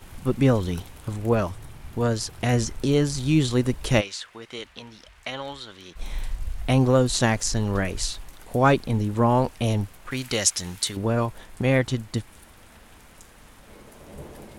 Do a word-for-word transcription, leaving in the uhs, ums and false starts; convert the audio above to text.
ability of wealth was, as is usually the case with it in the annals of the Anglo-Saxon race, quite in the wrong and predestined to well-merited